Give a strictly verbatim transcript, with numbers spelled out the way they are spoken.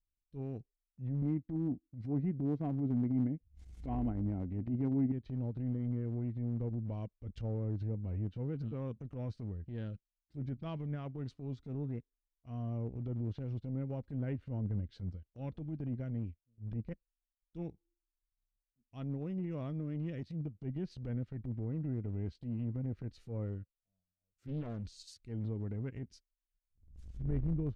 तो you need to, वही दोस्त आपको ज़िंदगी में काम आएंगे आगे, ठीक है, वही अच्छी नौकरी लेंगे, वही कि उनका वो बाप अच्छा होगा, किसी का भाई अच्छा होगा, अक्रॉस द वर्ल्ड। तो जितना आप अपने आप को एक्सपोज करोगे उधर दूसरे सिस्टम में, वो आपके लाइफ लॉन्ग कनेक्शन है, और तो कोई तरीका नहीं, ठीक है। तो unknowingly or unknowingly, I think the biggest benefit to going to university, even if it's for freelance skills or whatever, it's making those